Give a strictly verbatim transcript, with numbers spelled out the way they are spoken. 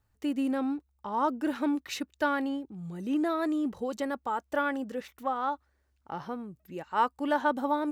प्रतिदिनम् आगृहं क्षिप्तानि मलिनानि भोजनपात्राणि दृष्ट्वा अहं व्याकुलः भवामि।